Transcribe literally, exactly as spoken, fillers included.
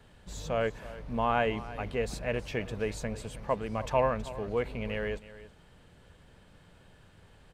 So my, I guess, attitude to these things is probably my tolerance for working in areas